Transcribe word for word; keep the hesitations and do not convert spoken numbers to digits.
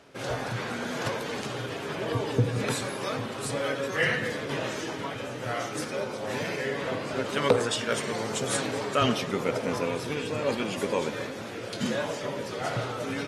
Gdzie mogę zasilać podłączyć? Tam ci go wetnę zaraz, wiesz, zaraz będziesz gotowy.